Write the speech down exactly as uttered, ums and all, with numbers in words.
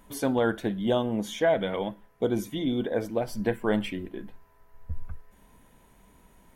similar to Jung's shadow, but is viewed as less differentiated.